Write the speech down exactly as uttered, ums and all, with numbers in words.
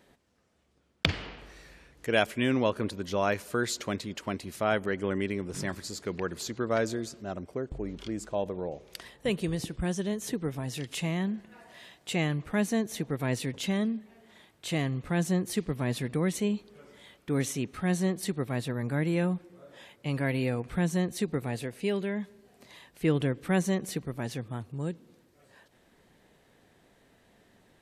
Good afternoon. Welcome to the July first, twenty twenty-five regular meeting of the San Francisco Board of Supervisors. Madam Clerk, will you please call the roll? Thank you, Mister President. Supervisor Chan. Chan present. Supervisor Chen. Chen present. Supervisor Dorsey. Dorsey present. Supervisor Engardio. Engardio present. Supervisor Fielder. Fielder present. Supervisor Mahmoud.